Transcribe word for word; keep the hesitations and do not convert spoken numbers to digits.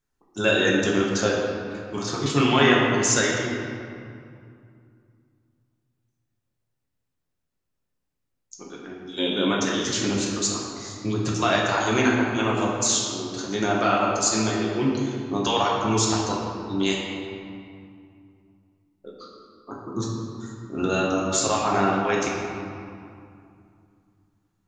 لا انت ما بتخ... ما بتخافيش من الميه وانتم السايحين؟ لا, لا ما تقلقيش من نفسك لو سمحت. ممكن تطلعي تعلمينا احنا كلنا الغطس، وتخلينا بقى غطاسين ماهرين ندور على الكنوز تحت المياه. لا لا بصراحة أنا هوايتي